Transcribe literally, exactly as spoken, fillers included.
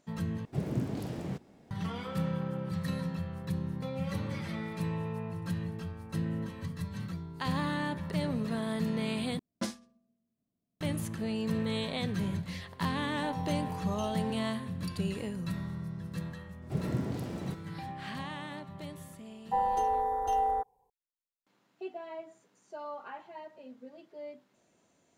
I've been running, been screaming, and I've been crawling after you. I've been saying. Hey guys, so I have a really good